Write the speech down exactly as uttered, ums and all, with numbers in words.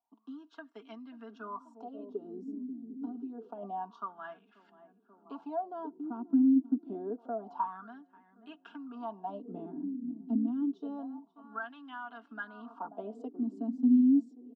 each of the individual stages of your financial life. If you're not properly prepared for retirement, it can be a nightmare. Imagine running out of money for basic necessities